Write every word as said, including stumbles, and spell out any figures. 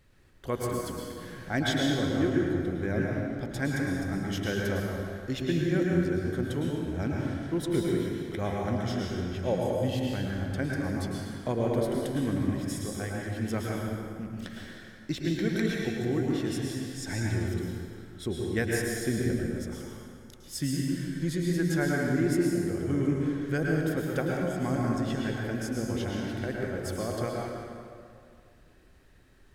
Trotzdem, Einstein war hier und Lernen Patentamtsangestellter. Ich bin hier im selben Kanton und lerne bloß glücklich. Klar, angestellt bin ich auch, nicht beim Patentamt, aber das tut immer noch nichts zur eigentlichen Sache. Ich bin glücklich, obwohl ich es nicht sein dürfte. So, jetzt sind wir bei der Sache. Sie, die Sie diese Zeilen lesen oder hören, werden mit verdammt nochmal an Sicherheit grenzender Wahrscheinlichkeit bereits Vater